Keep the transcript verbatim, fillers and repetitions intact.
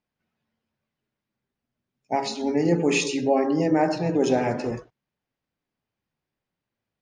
افزونهی پشتیبانی متن دو جهته